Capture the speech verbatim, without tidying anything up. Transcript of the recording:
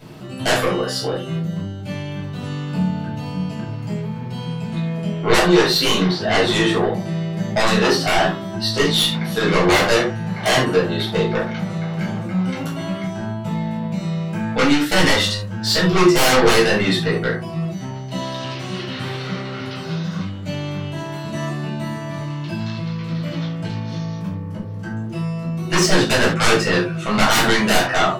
effortlessly. Run your seams as usual, only this time stitch through the leather and the newspaper. When you've finished, simply tear away the newspaper. This has been a pro tip from the ironring dot com.